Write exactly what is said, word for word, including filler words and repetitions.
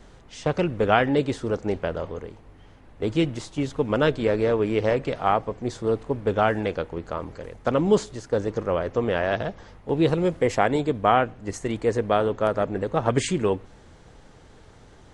शक्ल बिगाड़ने की सूरत नहीं पैदा हो रही। देखिए, जिस चीज़ को मना किया गया वो ये है कि आप अपनी सूरत को बिगाड़ने का कोई काम करें। तनम्मुस जिसका जिक्र रवायतों में आया है वो भी असल में पेशानी के बाद, जिस तरीके से बाज़ औक़ात आपने देखा हबशी लोग